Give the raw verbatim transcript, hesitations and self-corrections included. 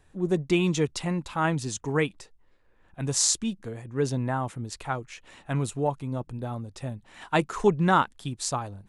with a danger ten times as great. And the speaker had risen now from his couch and was walking up and down the tent. I could not keep silent.